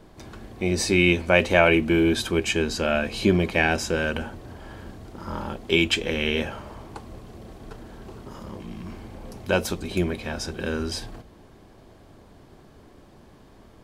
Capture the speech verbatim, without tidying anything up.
You can see Vitality Boost, which is uh, humic acid, uh, H A. Um, that's what the humic acid is.